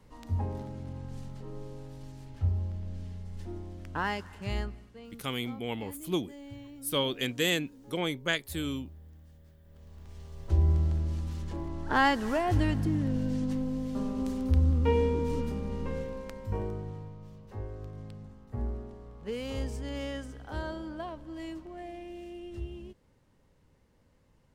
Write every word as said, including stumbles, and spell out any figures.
I can't think becoming more and more fluid. So, and then going back to I'd rather do this is a lovely way.